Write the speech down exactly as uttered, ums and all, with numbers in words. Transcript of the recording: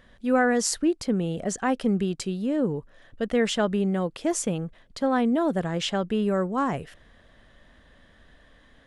You are as sweet to me as I can be to you, but there shall be no kissing till I know that I shall be your wife."